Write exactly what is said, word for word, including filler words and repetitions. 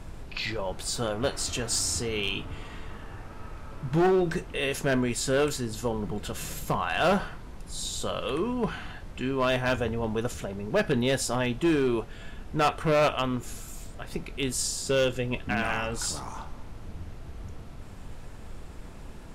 job. So let's just see. Borg, if memory serves, is vulnerable to fire. So, do I have anyone with a flaming weapon? Yes, I do. Nukra, unf I think, is serving as... Nukra.